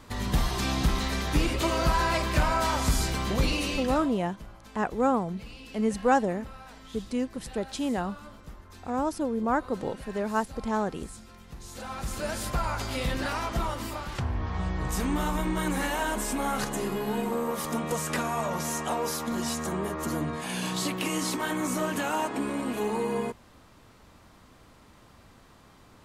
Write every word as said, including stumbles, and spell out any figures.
Polonia, at Rome, and his brother, the Duke of Strachino, are also remarkable for their hospitalities. Immer wenn mein Herz nach dir ruft und das Chaos ausbricht in mir drin, schicke ich meine Soldaten los.